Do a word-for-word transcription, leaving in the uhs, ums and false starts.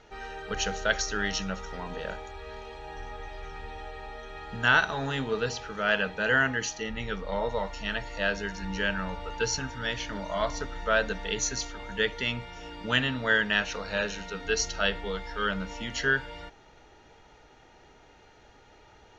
which affects the region of Colombia. Not only will this provide a better understanding of all volcanic hazards in general, but this information will also provide the basis for predicting when and where natural hazards of this type will occur in the future